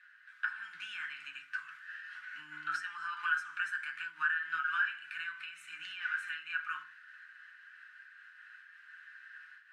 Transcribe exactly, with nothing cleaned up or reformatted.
Hay un día del director. Nos hemos dado con la sorpresa que acá en Huaral no lo hay y creo que ese día va a ser el día pro...